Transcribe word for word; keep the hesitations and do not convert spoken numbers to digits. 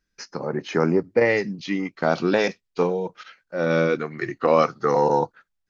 storici, Ollie e Benji, Carletto, eh, non mi ricordo,